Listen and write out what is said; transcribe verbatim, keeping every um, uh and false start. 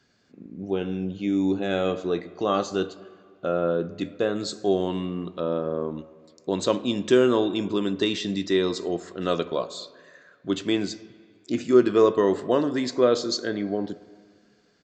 when you have like a class that uh, depends on um, on some internal implementation details of another class, which means if you're a developer of one of these classes and you want to